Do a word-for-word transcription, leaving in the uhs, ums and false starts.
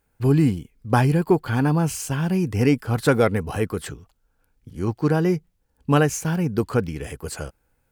भोलि बाहिरको खानामा साह्रै धेरै खर्च गर्ने भएको छु, यो कुराले मलाई साह्रै दुःख दिइरहेको छ।